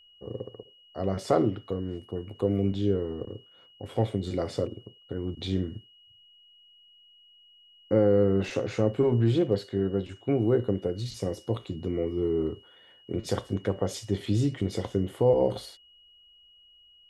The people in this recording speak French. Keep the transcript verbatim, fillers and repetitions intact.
à la salle, comme, comme, comme on dit euh, en France, on dit la salle, au gym. Euh, je, je suis un peu obligé parce que bah, du coup, ouais, comme tu as dit, c'est un sport qui te demande euh, une certaine capacité physique, une certaine force.